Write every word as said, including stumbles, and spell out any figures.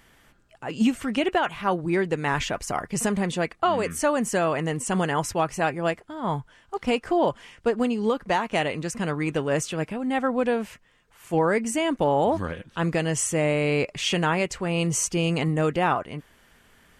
you forget about how weird the mashups are, because sometimes you're like, oh, mm. it's so-and-so, and then someone else walks out. You're like, oh, okay, cool. But when you look back at it and just kind of read the list, you're like, I would never would have, for example, right. I'm going to say Shania Twain, Sting, and No Doubt. And